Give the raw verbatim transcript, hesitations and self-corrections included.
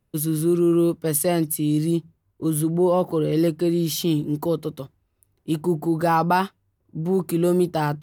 ozuzu ruru pasentị iri ozugbo ọ kụrụ elekere isii nke ụtụtụ. Ikuku ga-agba bụ kilomita atọ